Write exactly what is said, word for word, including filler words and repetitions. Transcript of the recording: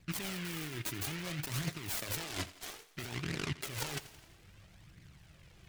희정이 그 성관과 함께 있어서 이렇게 이렇게 하고